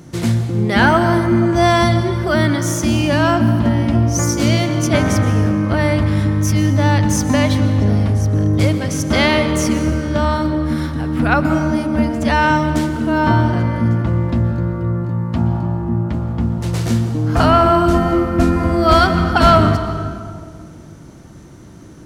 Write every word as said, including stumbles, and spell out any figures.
Now and then when I see your face, it takes me away to that special place. But if I stay too long, I probably break down and cry.